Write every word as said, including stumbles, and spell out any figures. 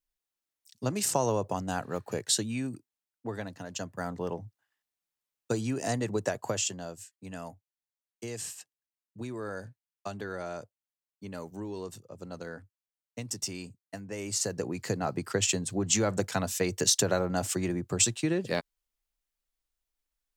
Let me follow up on that real quick. So you we're gonna kinda jump around a little, but you ended with that question of, you know, if we were under a, you know, rule of of another entity and they said that we could not be Christians, would you have the kind of faith that stood out enough for you to be persecuted? Yeah.